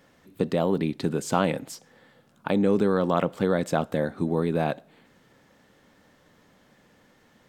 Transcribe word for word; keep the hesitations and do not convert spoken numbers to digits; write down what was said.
fidelity to the science. I know there are a lot of playwrights out there who worry that